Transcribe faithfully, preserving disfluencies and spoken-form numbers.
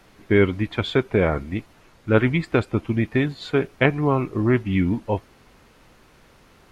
Per diciassette anni la rivista statunitense Annual Review of